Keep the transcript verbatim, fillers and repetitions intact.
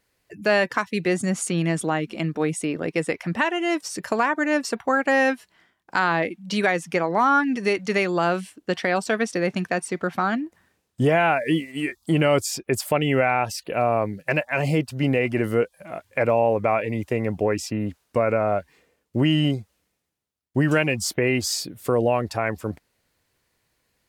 the coffee business scene is like in Boise? Like, is it competitive, collaborative, supportive? Uh, do you guys get along? Do they, do they love the trail service? Do they think that's super fun? Yeah, you, you know, it's it's funny you ask, um, and, and I hate to be negative at all about anything in Boise, but uh, we we rented space for a long time from